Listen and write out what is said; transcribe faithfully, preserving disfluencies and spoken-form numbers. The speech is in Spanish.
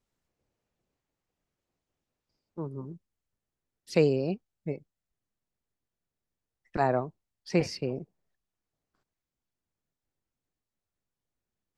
Ujú. Sí, sí, claro. Sí, sí.